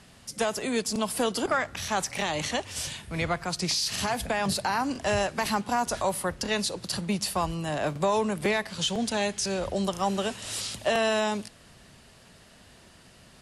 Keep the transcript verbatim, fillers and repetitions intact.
Dat u het nog veel drukker gaat krijgen. Meneer Bakas die schuift bij ons aan. Uh, wij gaan praten over trends op het gebied van uh, wonen, werken, gezondheid uh, onder andere. Uh,